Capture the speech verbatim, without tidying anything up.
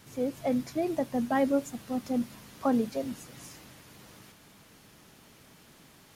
and claimed that the Bible supported polygenesis.